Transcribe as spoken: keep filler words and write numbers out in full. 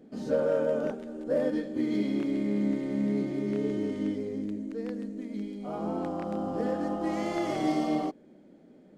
Sir, let it be. Let it be. Ah.